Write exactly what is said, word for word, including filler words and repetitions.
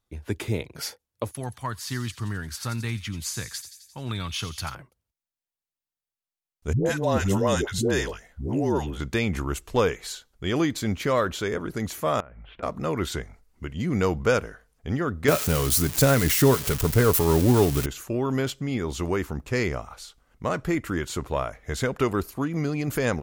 The Kings, a four-part series premiering Sunday, June sixth, only on Showtime. The headlines rise daily. The world is a dangerous place. The elites in charge say everything's fine. Stop noticing. But you know better. And your gut knows that time is short to prepare for a world that is four missed meals away from chaos. My Patriot Supply has helped over three million families